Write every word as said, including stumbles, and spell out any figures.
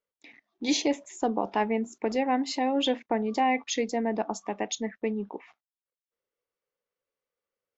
Dziś jest sobota, więc spodziewam się, że w poniedziałek przyjdziemy do ostatecznych wyników.